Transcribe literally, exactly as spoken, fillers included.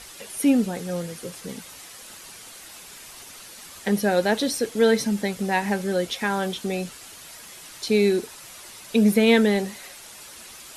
it seems like no one is listening. And so that's just really something that has really challenged me to examine